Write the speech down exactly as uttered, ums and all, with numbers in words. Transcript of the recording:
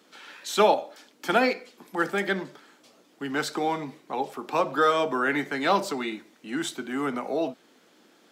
So tonight we're thinking we miss going out for pub grub or anything else that we used to do in the old